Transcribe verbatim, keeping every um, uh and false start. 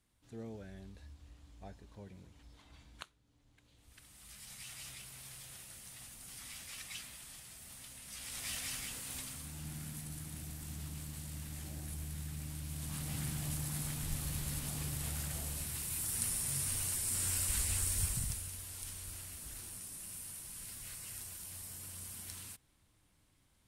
throw and arc accordingly.